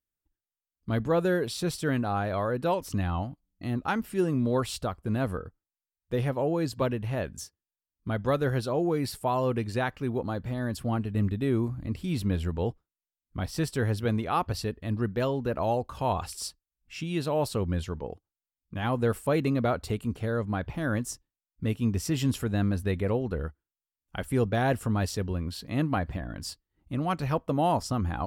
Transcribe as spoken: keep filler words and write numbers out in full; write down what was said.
My brother, sister, and I are adults now, and I'm feeling more stuck than ever. They have always butted heads. My brother has always followed exactly what my parents wanted him to do, and he's miserable. My sister has been the opposite and rebelled at all costs. She is also miserable. Now they're fighting about taking care of my parents, making decisions for them as they get older. I feel bad for my siblings and my parents, and want to help them all somehow.